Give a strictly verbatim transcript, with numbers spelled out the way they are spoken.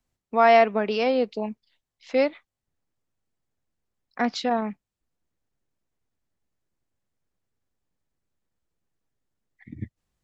वाह यार, बढ़िया है ये तो। फिर? अच्छा।